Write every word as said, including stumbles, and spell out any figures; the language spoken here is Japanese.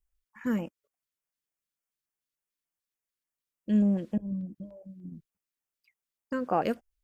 はい。うんうんうん。なんかやっ